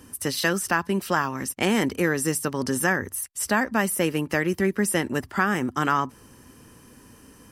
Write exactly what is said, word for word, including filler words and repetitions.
to show-stopping flowers and irresistible desserts. Start by saving thirty-three percent with Prime on all